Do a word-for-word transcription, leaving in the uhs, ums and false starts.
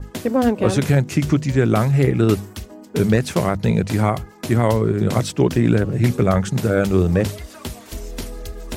Det må han gerne. Og så kan han kigge på de der langhalede øh, matforretninger, de har. De har jo en ret stor del af hele balancen, der er noget mat.